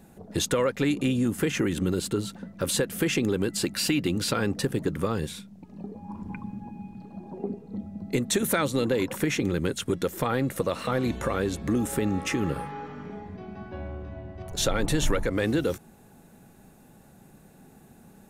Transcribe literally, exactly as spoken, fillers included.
Historically, E U fisheries ministers have set fishing limits exceeding scientific advice. In two thousand eight, fishing limits were defined for the highly prized bluefin tuna. Scientists recommended a